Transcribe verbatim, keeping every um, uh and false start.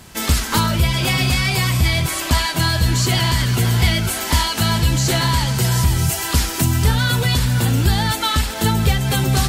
Oh yeah, yeah, yeah, yeah, it's evolution, it's evolution. Darwin and Lamarck, don't get them